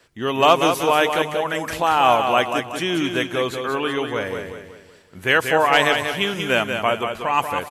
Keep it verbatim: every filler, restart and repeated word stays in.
Your love is like a morning cloud, like the dew that goes early away. Therefore I have hewn them by the prophet.